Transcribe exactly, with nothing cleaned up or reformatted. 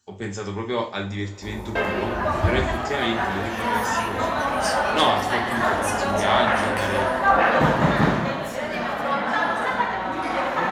Ho pensato proprio al divertimento puro, però effettivamente potrebbe essere così. No, aspetta un viaggio, magari